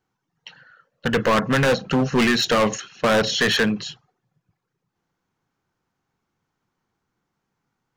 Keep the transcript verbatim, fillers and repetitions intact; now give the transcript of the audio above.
The department has two fully staffed fire stations.